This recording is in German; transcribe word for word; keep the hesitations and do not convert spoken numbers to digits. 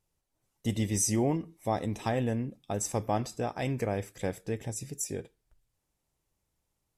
Die Division war in Teilen als Verband der Eingreifkräfte klassifiziert.